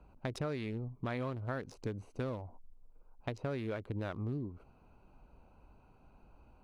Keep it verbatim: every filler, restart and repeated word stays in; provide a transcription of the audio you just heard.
I tell you, my own heart stood still. I tell you, I could not move.